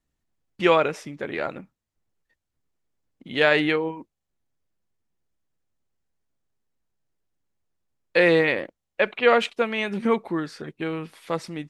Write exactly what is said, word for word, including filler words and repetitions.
pior assim, tá ligado? E aí eu. É, é porque eu acho que também é do meu curso, é que eu faço